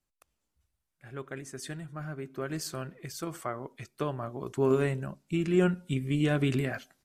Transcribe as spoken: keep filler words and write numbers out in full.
Las localizaciones más habituales son esófago, estómago, duodeno, ilion y vía biliar.